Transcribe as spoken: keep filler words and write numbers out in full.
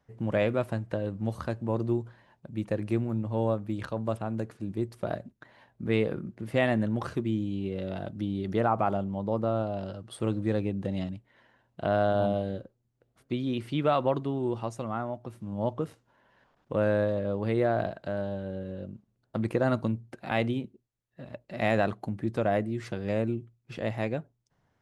مرعبة، فانت مخك برضو بيترجمه ان هو بيخبط عندك في البيت. ف بي- فعلا المخ بي بي بيلعب على الموضوع ده بصورة كبيرة جدا يعني. اه. آه في في بقى برضو حصل معايا موقف من المواقف، و- وهي آه قبل كده انا كنت عادي، آه، قاعد على الكمبيوتر عادي وشغال مفيش اي حاجة.